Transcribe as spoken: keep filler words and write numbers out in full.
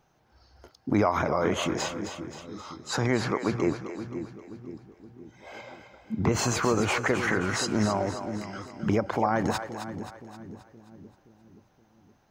We all have our issues. So here's what we do. This is where the scriptures, you know, be applied.